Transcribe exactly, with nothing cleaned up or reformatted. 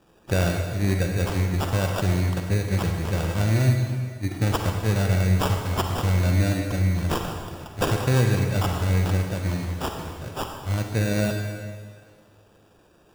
Tidak dari besar sehingga tidak hanya jika setelah hari perjalanan kami setelah dari akhir dari mata